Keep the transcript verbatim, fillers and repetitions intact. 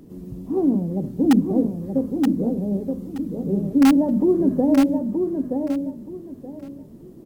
La boune, la boune, la boune, la boune, la boune, la boune,